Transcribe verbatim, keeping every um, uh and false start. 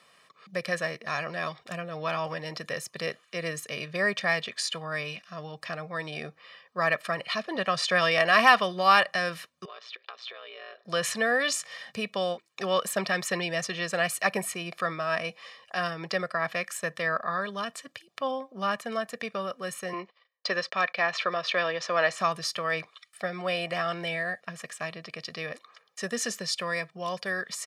because I, I don't know. I don't know what all went into this, but it, it is a very tragic story. I will kind of warn you right up front. It happened in Australia, and I have a lot of Australia listeners. People will sometimes send me messages, and I, I can see from my um, demographics that there are lots of people, lots and lots of people that listen to this podcast from Australia. So when I saw the story from way down there, I was excited to get to do it. So this is the story of Walter